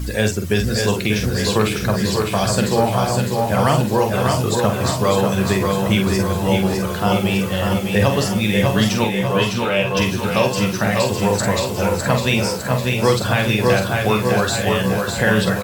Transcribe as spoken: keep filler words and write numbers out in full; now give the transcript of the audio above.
as the business location resource for companies across Central Ohio and around the world as those companies grow and they compete within the global economy. And they help us lead a regional regional strategy that develops and attracts the world's most companies, companies grows highly as that workforce and prepares our